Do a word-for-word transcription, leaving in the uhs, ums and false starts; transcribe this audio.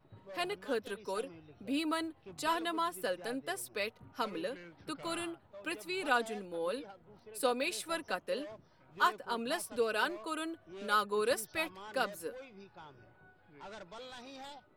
ہینہٕ خٲطرٕ کوٚر بھیمن چاہمانا سلطنتس پٮ۪ٹھ حملہٕ تہٕ کوٚرُن پرتھوی راجُن مول سومیشور قتل، اتھ عملس دوران کوٚرُن ناگورس پٮ۪ٹھ قبضہٕ۔